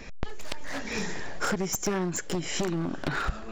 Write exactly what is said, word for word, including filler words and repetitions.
христианский фильм